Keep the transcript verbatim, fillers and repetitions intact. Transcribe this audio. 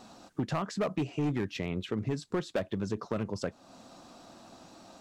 who talks about behavior change from his perspective as a clinical psychologist.